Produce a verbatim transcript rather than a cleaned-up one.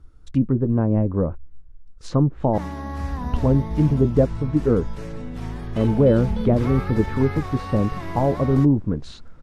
Deeper than Niagara, some fall plunged into the depths of the earth, and where, gathering for the terrific descent, all other movements